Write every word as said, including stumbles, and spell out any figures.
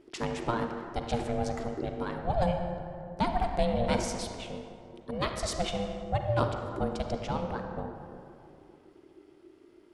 transpired that Jeffrey was accompanied by a woman, there would have been less suspicion, and that suspicion would not have pointed to John Blackwell.